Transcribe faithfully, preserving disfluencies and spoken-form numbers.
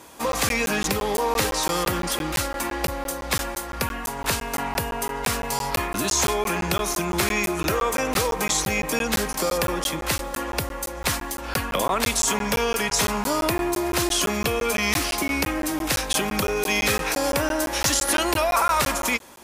I feel there's nowhere to turn to. This all and nothing way of loving, go be sleeping without you. Now I need somebody to know, somebody to hear, somebody to have, just to know how it feels.